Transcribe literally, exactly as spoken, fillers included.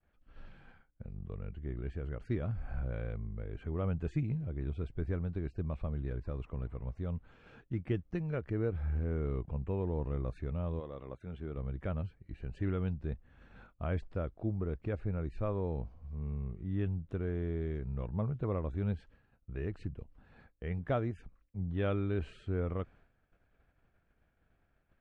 don Enrique Iglesias García. Eh, seguramente sí, aquellos especialmente que estén más familiarizados con la información y que tenga que ver eh, con todo lo relacionado a las relaciones iberoamericanas y sensiblemente a esta cumbre que ha finalizado mm, y entre normalmente valoraciones de éxito en Cádiz. Ya les eh,